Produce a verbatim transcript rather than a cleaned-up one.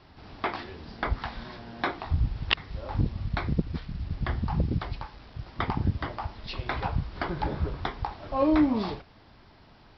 Change up. Oh!